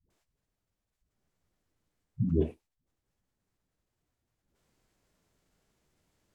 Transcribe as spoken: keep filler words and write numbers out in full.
जी।